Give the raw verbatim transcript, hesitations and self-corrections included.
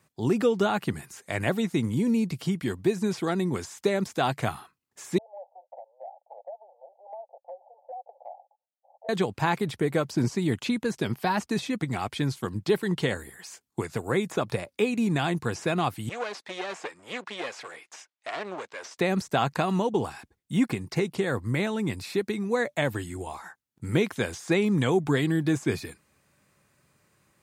legal documents, and everything you need to keep your business running with Stamps dot com. See- Schedule package pickups and see your cheapest and fastest shipping options from different carriers, with rates up to eighty-nine percent off U S P S and U P S rates. And with the Stamps dot com mobile app, you can take care of mailing and shipping wherever you are. Make the same no-brainer decision.